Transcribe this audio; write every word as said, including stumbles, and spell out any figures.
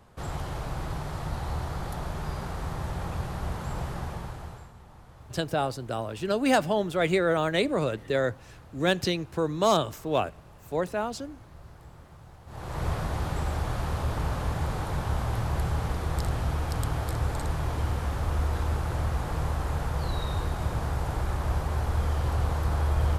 ten thousand dollars. You know, we have homes right here in our neighborhood. They're renting per month, what, four thousand dollars?